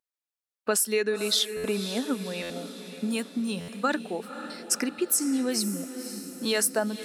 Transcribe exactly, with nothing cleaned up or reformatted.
Последуй лишь примеру моему. Нет-нет, Барков, скрипицы не возьму. Я стану